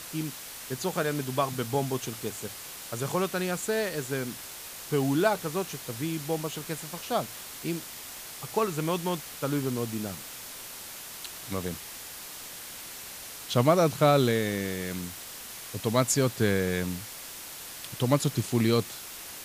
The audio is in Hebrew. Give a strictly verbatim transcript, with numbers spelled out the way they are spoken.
אם לצורך העניין מדובר בבומבות של כסף. אז יכול להיות אני אעשה איזה פעולה כזאת שתביא בומבה של כסף עכשיו. אם הכל זה מאוד מאוד תלוי ומאוד דינמי. מבין. עכשיו מה דעתך על אוטומציות, אוטומציות תפעוליות